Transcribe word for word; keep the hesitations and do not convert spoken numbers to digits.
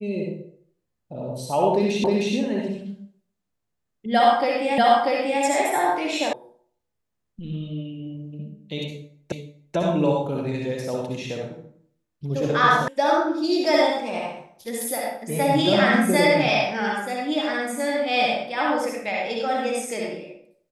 South Asia है जी। Lock कर दिया लॉक कर दिया जाए साउथ एशिया। एक एकदम लॉक कर दिया जाए साउथ एशिया को। मुझे तो एकदम ही गलत है। सही आंसर है हाँ सही आंसर है। क्या हो सकता है? एक और गेस करिए।